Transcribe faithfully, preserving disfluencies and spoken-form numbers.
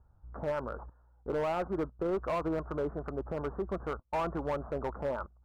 cameras. It allows you to bake all the information from the camera sequencer onto one single cam.